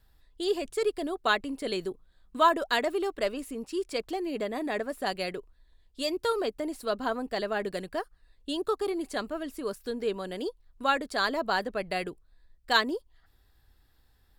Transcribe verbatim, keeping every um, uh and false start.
ఈ హెచ్చరికను పాటించలేదు, వాడు అడవిలో ప్రవేశించి చెట్లనీడన నడవసాగాడు. ఎంతో మెత్తని స్వభావం కలవాడు గనుక ఇంకొకరిని చంపవలసి వస్తుందేమోనని వాడు చాలా బాధపడ్డాడు. కాని